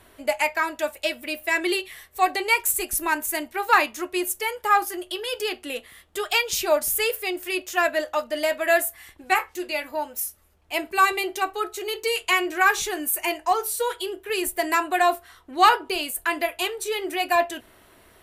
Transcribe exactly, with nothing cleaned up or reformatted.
the account of every family for the next six months and provide rupees ten thousand immediately to ensure safe and free travel of the laborers back to their homes. Employment opportunity and rations, and also increase the number of work days under M G N Rega to